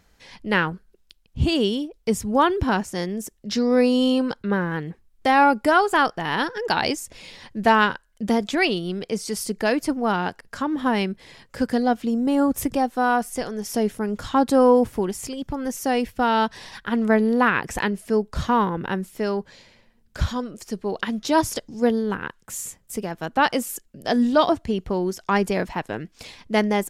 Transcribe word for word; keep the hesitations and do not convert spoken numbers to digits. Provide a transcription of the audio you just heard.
Now, he is one person's dream man. There are girls out there, and guys, that their dream is just to go to work, come home, cook a lovely meal together, sit on the sofa and cuddle, fall asleep on the sofa and relax and feel calm and feel comfortable and just relax together. That is a lot of people's idea of heaven. Then there's